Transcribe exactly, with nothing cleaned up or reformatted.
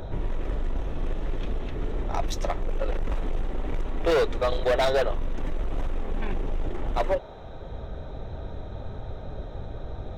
Abstrak bener. Tuh tukang buah naga no. Hmm. Apa?